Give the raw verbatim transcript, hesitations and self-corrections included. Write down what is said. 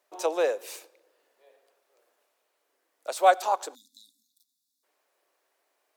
to live. That's why it talks about it.